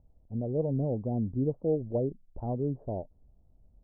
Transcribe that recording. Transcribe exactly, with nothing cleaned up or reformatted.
and the little mill ground beautiful white powdery salt.